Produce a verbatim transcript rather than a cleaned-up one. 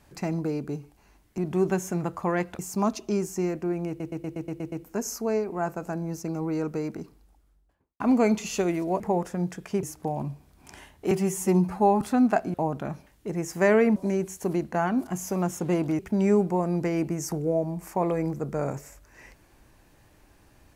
ten baby. You do this in the correct, it's much easier doing it, it, it, it, it, it this way rather than using a real baby. I'm going to show you what's important to keep spawn. It is important that you order. It is very needs to be done as soon as the baby, newborn baby is warm following the birth.